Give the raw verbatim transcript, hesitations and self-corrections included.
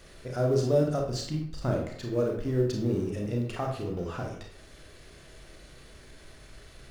I was led up a steep plank to what appeared to me an incalculable height.